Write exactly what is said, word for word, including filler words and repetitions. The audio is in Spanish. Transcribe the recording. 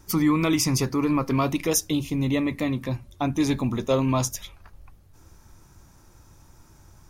Estudió una licenciatura en Matemáticas e Ingeniería Mecánica, antes de completar un máster.